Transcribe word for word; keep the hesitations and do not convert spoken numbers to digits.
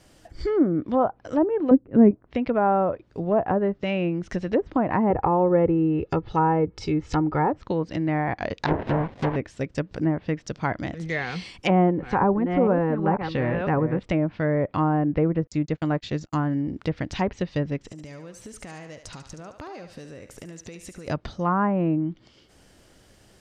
Hmm. Well, let me look, like, think about what other things, because at this point I had already applied to some grad schools in their uh, astrophysics, like, de- in their physics department. Yeah. And so I went to a lecture that was at Stanford on, they would just do different lectures on different types of physics. And there was this guy that talked about biophysics and is basically applying